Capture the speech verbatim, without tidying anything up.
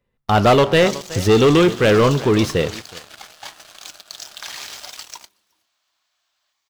আদালতে জেললৈ প্ৰেৰণ কৰিছে।